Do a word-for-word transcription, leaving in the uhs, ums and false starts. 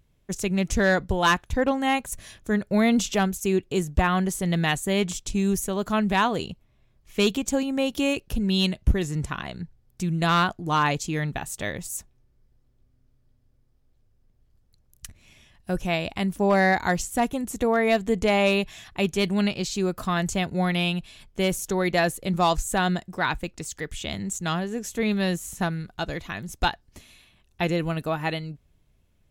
Her signature black turtlenecks for an orange jumpsuit is bound to send a message to Silicon Valley. Fake it till you make it can mean prison time. Do not lie to your investors. Okay, and for our second story of the day, I did want to issue a content warning. This story does involve some graphic descriptions, not as extreme as some other times, but I did want to go ahead and